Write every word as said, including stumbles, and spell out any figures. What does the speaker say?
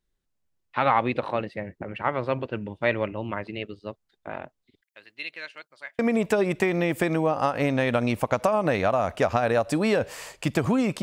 حاجه عبيطه خالص يعني، فمش عارف اظبط البروفايل ولا هم عايزين ايه بالظبط. ف لو تديني كده شويه نصايح. Minita i tēnei whenua a ēnei rangi whakatānei, ara, kia haere atu ia, ki te hui